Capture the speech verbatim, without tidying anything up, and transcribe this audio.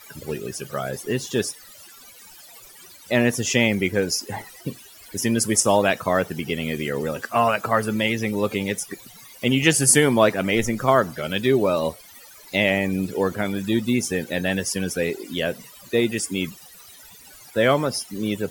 completely surprised. It's just, and it's a shame because as soon as we saw that car at the beginning of the year, we we're like, oh, that car's amazing looking. It's, and you just assume like amazing car, gonna do well, and or gonna do decent. And then as soon as they, yeah, they just need, they almost need to